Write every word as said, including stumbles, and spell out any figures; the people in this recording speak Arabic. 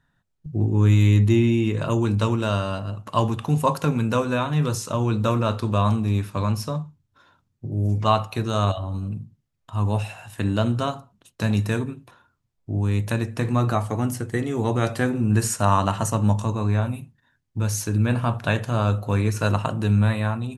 ودي أول دولة، أو بتكون في أكتر من دولة يعني، بس أول دولة هتبقى عندي فرنسا. وبعد كده هروح فنلندا تاني ترم، وتالت ترم أرجع فرنسا تاني، ورابع ترم لسه على حسب ما أقرر يعني. بس المنحة بتاعتها كويسة لحد ما يعني.